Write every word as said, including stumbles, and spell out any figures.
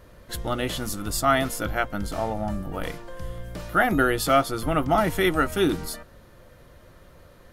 explanations of the science that happens all along the way. Cranberry sauce is one of my favorite foods.